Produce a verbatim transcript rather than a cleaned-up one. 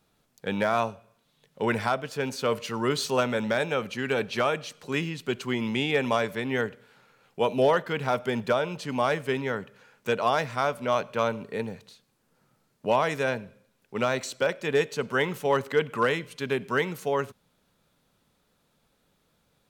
And now, O inhabitants of Jerusalem and men of Judah, judge, please, between me and my vineyard. What more could have been done to my vineyard that I have not done in it? Why then, when I expected it to bring forth good grapes, did it bring forth